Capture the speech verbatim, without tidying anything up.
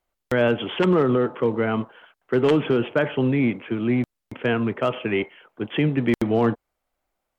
whereas a similar alert program for those who have special needs who leave family custody would seem to be warranted